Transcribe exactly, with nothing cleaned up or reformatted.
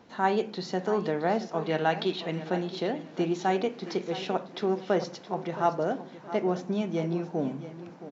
Tired to settle the rest of their luggage and furniture, they decided to take a short tour first of the harbour that was near their new home.